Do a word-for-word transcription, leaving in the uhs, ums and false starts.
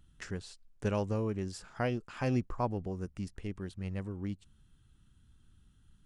interest that although it is high, highly probable that these papers may never reach